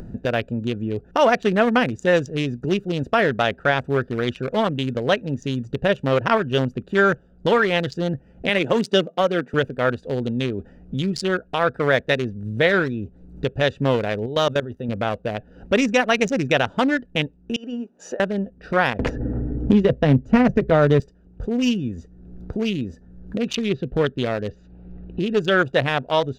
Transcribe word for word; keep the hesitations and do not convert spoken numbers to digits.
that I can give you. Oh, actually, never mind. He says he's gleefully inspired by Kraftwerk, Erasure, O M D, The Lightning Seeds, Depeche Mode, Howard Jones, The Cure, Laurie Anderson, and a host of other terrific artists, old and new. You, sir, are correct. That is very Depeche Mode. I love everything about that. But he's got, like I said, he's got one hundred eighty-seven tracks. He's a fantastic artist. Please, please, make sure you support the artist. He deserves to have all the